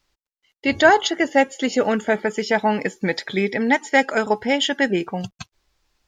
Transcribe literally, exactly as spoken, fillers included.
Die Deutsche Gesetzliche Unfallversicherung ist Mitglied im Netzwerk Europäische Bewegung.